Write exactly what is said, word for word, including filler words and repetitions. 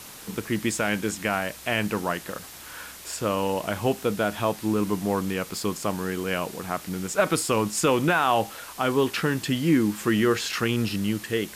the creepy scientist guy, and a Riker. So I hope that that helped a little bit more in the episode summary layout what happened in this episode. So now I will turn to you for your strange new take.